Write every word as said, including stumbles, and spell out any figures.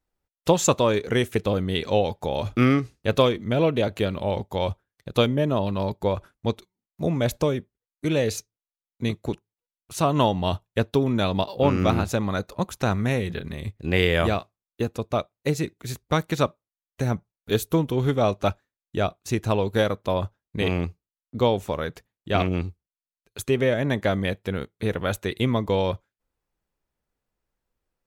tossa toi riffi toimii ok, mm. ja toi melodiakin on ok, ja toi meno on ok, mutta mun mielestä toi yleis niin kuin, sanoma ja tunnelma on mm. vähän semmoinen, että onko tää Maideni? Niin jo. Ja, ja tota, ei si, siis kaikki saa tehdä, jos tuntuu hyvältä ja siitä haluaa kertoa, niin mm. go for it. Ja mm. Steve ei ole ennenkään miettinyt hirveästi imagoa